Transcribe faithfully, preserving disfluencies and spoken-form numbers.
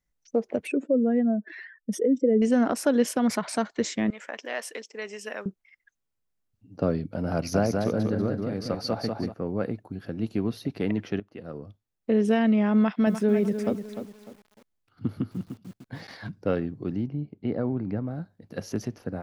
بالضبط. طب شوف والله أنا أسئلتي لذيذة، أنا أصلًا لسه ما صحصحتش يعني، فهتلاقي أسئلتي لذيذة أوي. طيب أنا هارزعِك سؤال دلوقتي هيصحصحِك ويفوّقِك ويخلّيكِ بُصّي كإنِّك شربتِ قهوة. ارزعني يا عم أحمد زويل، اتفضل. طيب قولي لي إيه أول جامعة اتأسست في